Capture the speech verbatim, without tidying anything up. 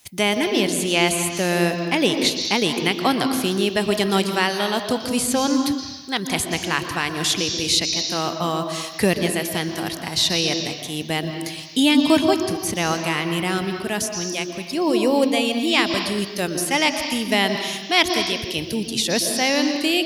De nem érzi ezt elég, elégnek annak fényében, hogy a nagyvállalatok viszont nem tesznek látványos lépéseket a, a környezet fenntartása érdekében. Ilyenkor hogy tudsz reagálni rá, amikor azt mondják, hogy jó, jó, de én hiába gyűjtöm szelektíven, mert egyébként úgyis összeöntik,